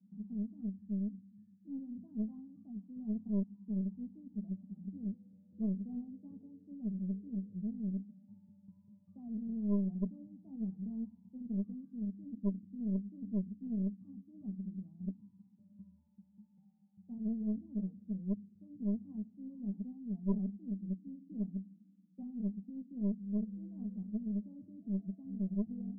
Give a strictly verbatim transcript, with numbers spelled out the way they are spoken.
查找价值，利用账单在资料上显示具体的场景，两端加工出有文字指引，再利用圆规在两端分别根据进水器、注水器画出两个圆，再利用木偶锤分别画出两端圆的数值曲线，将两曲线和资料角面交接点相连接。